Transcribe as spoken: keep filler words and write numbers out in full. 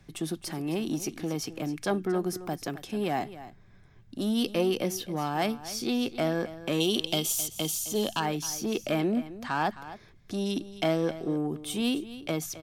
주소창에 이지클래식 엠 닷 블로그스팟 닷 케이알 easyclassicm 닷 blogspot